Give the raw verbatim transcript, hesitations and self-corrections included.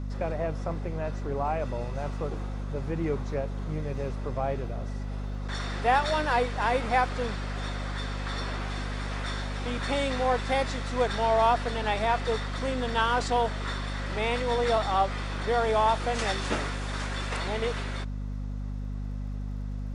It's got to have something that's reliable, and that's what the VideoJet unit has provided us. That one, I, I'd have to be paying more attention to it more often, and I have to clean the nozzle manually uh, very often, and, and it